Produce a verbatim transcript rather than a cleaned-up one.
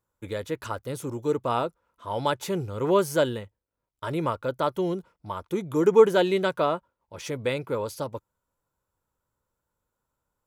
भुरग्याचें खातें सुरू करपाक हांव मातशें नर्वोस जाल्लें आनी म्हाका तातूंत मातूय गडबड जाल्ली नाका अशें बँक वेवस्थापकान सांगलें.